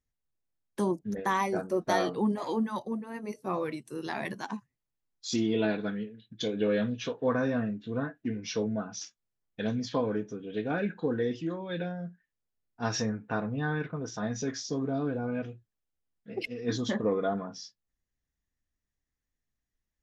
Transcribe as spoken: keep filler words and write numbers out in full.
Me Total, total. encantaba. Uno, uno, uno de mis favoritos, la verdad. Sí, la verdad, mi- yo, yo veía mucho Hora de Aventura y Un Show Más. Eran mis favoritos. Yo llegaba del colegio, era a sentarme a ver cuando estaba en sexto grado, era ver eh, eh, esos programas.